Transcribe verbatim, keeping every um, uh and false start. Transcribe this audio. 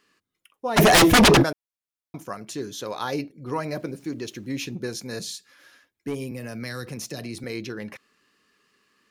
Well, I, I think where I'm from too. So I, growing up in the food distribution business, being an American studies major in